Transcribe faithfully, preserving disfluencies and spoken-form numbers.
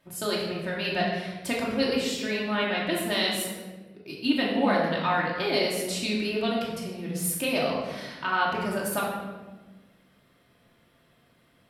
it's silly coming from me, but to completely streamline my business even more than it already is, to be able to continue to scale. Uh, because at some